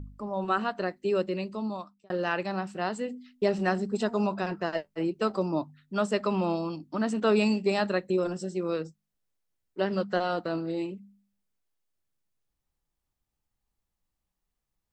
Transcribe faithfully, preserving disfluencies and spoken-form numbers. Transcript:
como más atractivo, tienen como que alargan las frases y al final se escucha como cantadito, como, no sé, como un, un acento bien, bien atractivo, no sé si vos lo has notado también.